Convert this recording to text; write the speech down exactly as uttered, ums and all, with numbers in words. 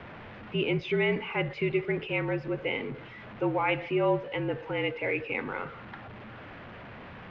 The instrument had two different cameras within, the wide field and the planetary camera.